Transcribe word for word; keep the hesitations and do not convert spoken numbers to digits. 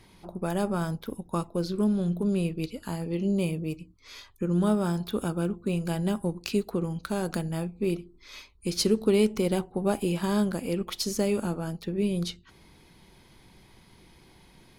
Kubara abantu okwakozirwe omu nkumi ibiri abiri n'ebiri rurimu abantu abarikwingana obukaikuro nkaaga na bubiri ekirikureetera kuba ihanga erikukizayo abantu baingi.